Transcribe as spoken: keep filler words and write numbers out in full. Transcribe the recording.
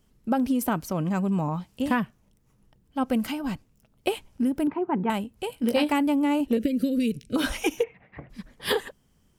บางทีสับสนค่ะคุณหมอเอ๊ะเราเป็นไข้หวัดเอ๊ะหรือเป็นไข้หวัดใหญ่เอ๊ะหรืออาการยังไงหรือเป็นโควิด